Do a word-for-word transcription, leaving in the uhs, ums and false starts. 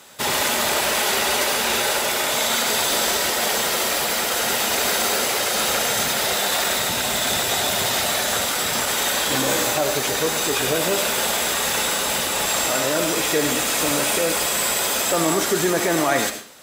حركة شوفوا شوفوا يعني عنده إشكالية، ثم إشكال ثم مشكل في مكان معين.